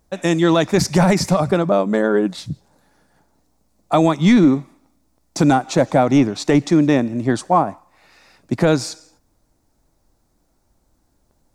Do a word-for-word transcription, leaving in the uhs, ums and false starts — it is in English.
and you're like, this guy's talking about marriage. I want you to not check out either. Stay tuned in, and here's why. Because